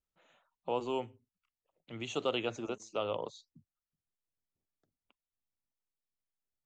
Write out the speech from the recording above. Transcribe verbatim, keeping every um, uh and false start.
Aber so, wie schaut da die ganze Gesetzeslage aus?